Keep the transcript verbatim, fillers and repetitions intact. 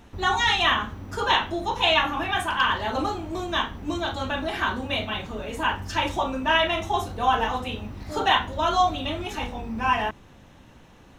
แล้วไงอ่ะคือแบบกูก็พยายามทำให้มันสะอาดแล้วแล้วมึงมึงอ่ะมึงอ่ะจนไปเพื่อหารูเมทใหม่เผยไอ้สัตว์ใครทนมึงได้แม่งโคตรสุดยอดแล้วเอาจริงคือแบบกูว่าโลกนี้แม่งไม่มีใครทนมึงได้แล้ว